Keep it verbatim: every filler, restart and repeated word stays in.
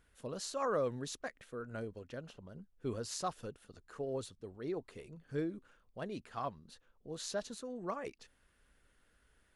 full of sorrow and respect for a noble gentleman who has suffered for the cause of the real king, who, when he comes, will set us all right.